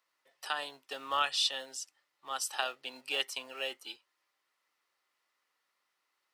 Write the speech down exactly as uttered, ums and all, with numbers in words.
Time the Martians must have been getting ready.